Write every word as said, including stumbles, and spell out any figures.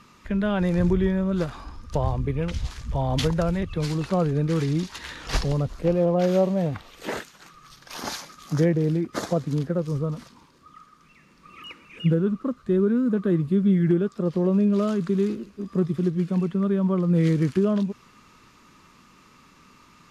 കണ്ട ആനേനെയും പുലിനെയൊന്നുമല്ല, പാമ്പിനാണ്. പാമ്പുണ്ടാകാൻ ഏറ്റവും കൂടുതൽ സാധ്യതൻ്റെ ഇവിടെ ഈ ഉണക്കലകളായ കാരണേ ഇതിൻ്റെ ഇടയിൽ പതുങ്ങി കിടക്കുന്ന സാധനം. എന്തായാലും ഒരു പ്രത്യേക ഒരു ഇതട്ടെ. എനിക്ക് വീഡിയോയിൽ എത്രത്തോളം നിങ്ങളെ ഇതിൽ പ്രതിഫലിപ്പിക്കാൻ പറ്റുമെന്ന് അറിയാൻ പാടില്ല. നേരിട്ട് കാണുമ്പോൾ